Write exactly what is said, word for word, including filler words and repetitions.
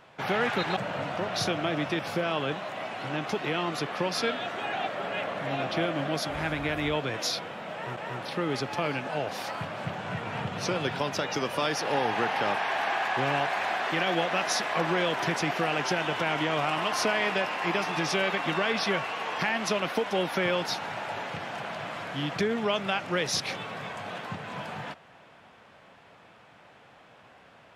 Very good. Broxham maybe did foul him and then put the arms across him. And the German wasn't having any of it and, and threw his opponent off. Certainly contact to the face. Oh, red card. Well, you know what? That's a real pity for Alexander Baumjohann. I'm not saying that he doesn't deserve it. You raise your hands on a football field, you do run that risk.